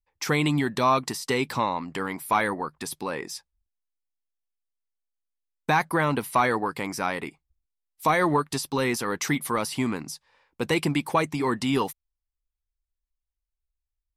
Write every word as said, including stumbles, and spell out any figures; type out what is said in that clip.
Training your dog to stay calm during firework displays. Background of firework anxiety. Firework displays are a treat for us humans, but they can be quite the ordeal